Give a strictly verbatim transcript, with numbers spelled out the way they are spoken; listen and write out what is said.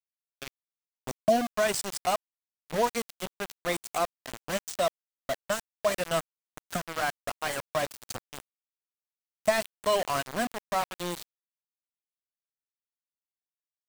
With home prices up, mortgage interest rates up, and rents up, but not quite enough to counteract the higher prices of people. Cash flow on rental properties